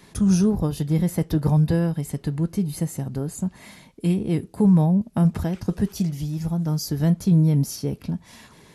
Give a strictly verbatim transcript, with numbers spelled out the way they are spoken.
toujours, je dirais, cette grandeur et cette beauté du sacerdoce, et comment un prêtre peut-il vivre dans ce vingt et unième siècle